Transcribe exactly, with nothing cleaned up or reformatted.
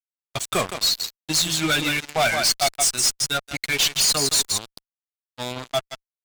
Of course, this usually requires access to the application source code or